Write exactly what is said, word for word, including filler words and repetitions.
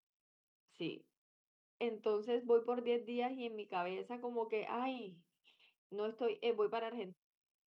Sí. Entonces voy por diez días y en mi cabeza como que, ay, no estoy, eh, voy para Argentina.